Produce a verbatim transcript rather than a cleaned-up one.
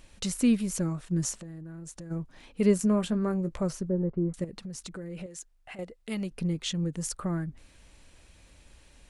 Deceive yourself, Miss Van Arsdale. It is not among the possibilities that Mister Grey has had any connection with this crime.